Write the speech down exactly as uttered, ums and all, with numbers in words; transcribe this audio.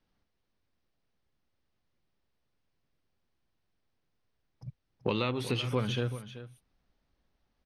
والله بص يا شيف، انا شايف